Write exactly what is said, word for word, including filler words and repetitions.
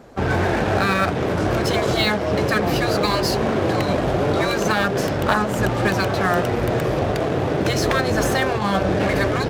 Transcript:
uh, putting here little fuse guns to use that as a presenter. This one is the same one with a Bluetooth